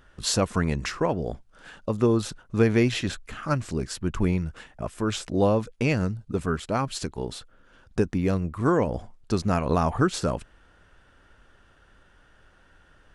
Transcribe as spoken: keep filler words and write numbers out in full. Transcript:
suffering and trouble of those vivacious conflicts between a first love and the first obstacles that the young girl does not allow herself